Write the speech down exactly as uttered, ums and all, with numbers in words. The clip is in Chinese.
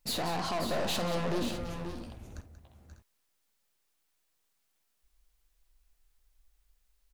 是爱好的生命力。